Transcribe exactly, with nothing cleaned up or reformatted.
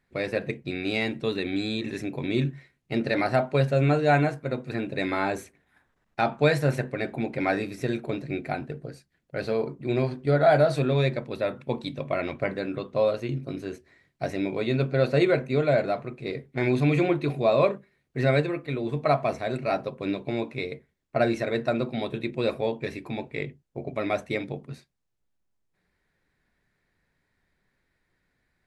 Puede ser de quinientos, de mil, de cinco mil. Entre más apuestas, más ganas, pero pues entre más apuestas se pone como que más difícil el contrincante, pues. Por eso uno, yo la verdad solo de que apostar poquito para no perderlo todo así, entonces así me voy yendo, pero está divertido la verdad porque me gusta mucho multijugador, precisamente porque lo uso para pasar el rato, pues no como que para viciarme tanto como otro tipo de juego que sí como que ocupan más tiempo, pues.